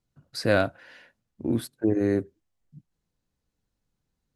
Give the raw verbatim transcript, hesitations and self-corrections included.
O sea, usted,